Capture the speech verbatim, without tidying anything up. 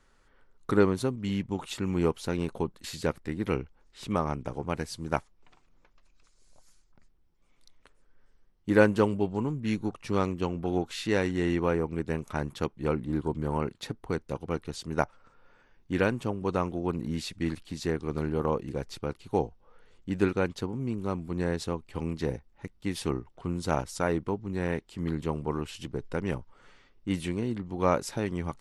그러면서 미북 실무 협상이 곧 시작되기를 희망한다고 말했습니다. 이란 정보부는 미국 중앙정보국 씨아이에이와 연계된 간첩 열일곱 명을 체포했다고 밝혔습니다. 이란 정보당국은 이십 일 기자회견을 열어 이같이 밝히고 이들 간첩은 민간 분야에서 경제, 핵기술, 군사, 사이버 분야의 기밀 정보를 수집했다며 이 중에 일부가 사용이 확